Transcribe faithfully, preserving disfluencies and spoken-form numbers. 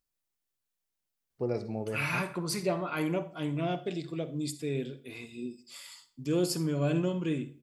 puedas moverte. Ah, ¿cómo se llama? Hay una, hay una película, mister eh, Dios, se me va el nombre.